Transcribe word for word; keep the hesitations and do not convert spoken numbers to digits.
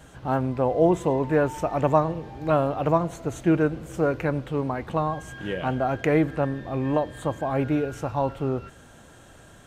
And uh, also there's advanced, uh, advanced students uh, came to my class, yeah. and I gave them uh, lots of ideas how to